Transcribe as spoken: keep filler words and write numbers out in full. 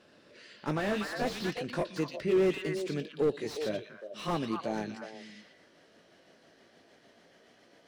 and my own specially concocted period instrument orchestra, Harmony Band.